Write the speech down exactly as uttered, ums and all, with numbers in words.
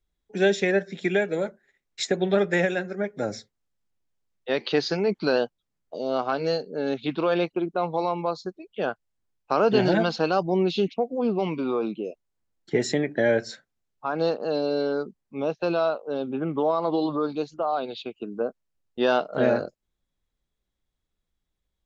güzel şeyler, fikirler de var. İşte bunları değerlendirmek lazım. Ya kesinlikle. Ee, hani e, hidroelektrikten falan bahsettik ya. Karadeniz Aha, mesela bunun için çok uygun bir bölge. kesinlikle evet. Hani e, mesela e, bizim Doğu Anadolu bölgesi de aynı şekilde. Ya Evet.